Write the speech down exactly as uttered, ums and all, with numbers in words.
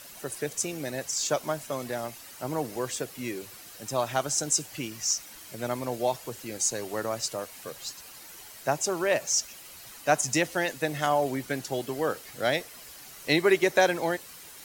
for fifteen minutes, shut my phone down. I'm going to worship you until I have a sense of peace. And then I'm going to walk with you and say, where do I start first? That's a risk. That's different than how we've been told to work, right? Anybody get that in Orient?